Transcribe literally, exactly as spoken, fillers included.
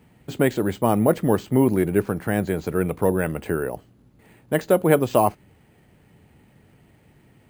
This makes it respond much more smoothly to different transients that are in the program material. Next up, we have the software.